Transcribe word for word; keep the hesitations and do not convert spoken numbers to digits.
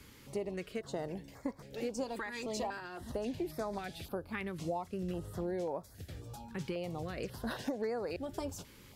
did in the kitchen. You did a great job. Thank you so much for kind of walking me through a day in the life, really. Well, thanks.